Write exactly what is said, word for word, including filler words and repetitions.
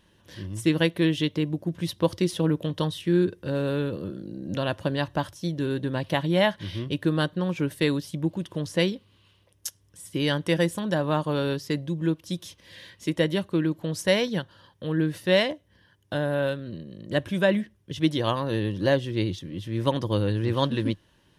Mmh. C'est vrai que j'étais beaucoup plus portée sur le contentieux euh, dans la première partie de, de ma carrière mmh. et que maintenant, je fais aussi beaucoup de conseils. C'est intéressant d'avoir euh, cette double optique. C'est-à-dire que le conseil, on le fait, euh, la plus-value, je vais dire. Hein, là, je vais, je vais, vendre, je vais vendre le métier.